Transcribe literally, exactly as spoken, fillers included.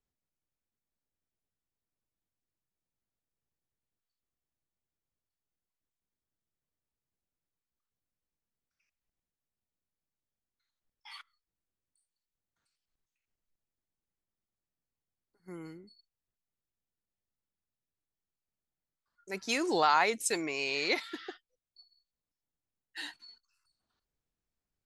Mhm. Like you lied to me.